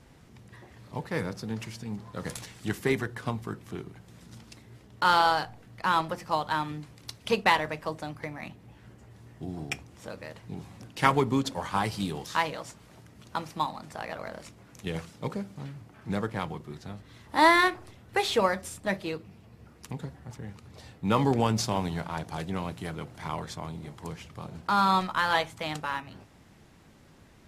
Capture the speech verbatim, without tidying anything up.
Okay, that's an interesting, okay. Your favorite comfort food? Uh, um, what's it called? Um, cake batter by Cold Stone Creamery. Ooh. So good. Ooh. Cowboy boots or high heels? High heels. I'm a small one, so I gotta wear this. Yeah, okay. Never cowboy boots, huh? Uh, but shorts. They're cute. Okay, I feel you. Number one song in your iPod. You know, like you have the power song, you can push the button. Um, I like Stand By Me.